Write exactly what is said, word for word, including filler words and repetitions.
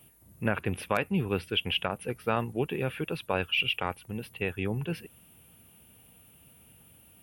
Nach dem zweiten juristischen Staatsexamen wurde er für das Bayerische Staatsministerium des